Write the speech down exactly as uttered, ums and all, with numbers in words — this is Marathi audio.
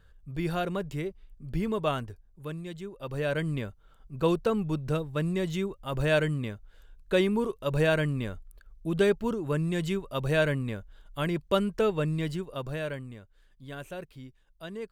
बिहारमध्ये भीमबांध वन्यजीव अभयारण्य, गौतम बुद्ध वन्यजीव अभयारण्य, कैमुर अभयारण्य, उदयपूर वन्यजीव अभयारण्य आणि पंत वन्यजीव अभयारण्य यांसारखी अनेक